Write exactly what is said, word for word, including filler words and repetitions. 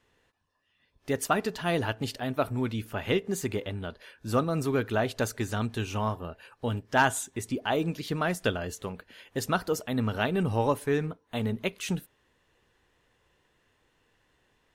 Der zweite Teil hat nicht einfach nur die Verhältnisse geändert, sondern sogar gleich das gesamte Genre. Und das ist die eigentliche Meisterleistung. Es macht aus einem reinen Horrorfilm einen Action